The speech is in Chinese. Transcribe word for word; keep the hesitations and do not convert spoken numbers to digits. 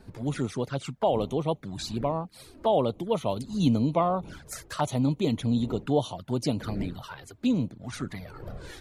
不是说他去报了多少补习班，报了多少艺能班，他才能变成一个多好多健康的一个孩子，并不是这样的。